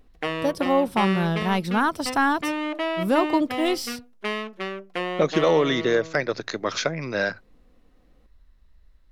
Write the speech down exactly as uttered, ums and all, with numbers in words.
Tettero van uh, Rijkswaterstaat. Welkom Chris. Dankjewel Liede, fijn dat ik er mag zijn. Uh...